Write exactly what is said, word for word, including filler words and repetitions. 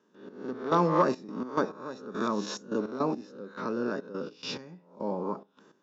The brown what is what what is the brown? The brown is the colour like a chair or what?